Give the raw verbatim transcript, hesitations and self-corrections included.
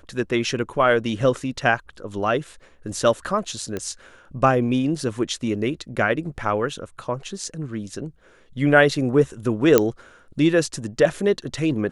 hoped that they should acquire the healthy tact of life and self-consciousness, by means of which the innate guiding powers of conscience and reason, uniting with the will, lead us to the definite attainment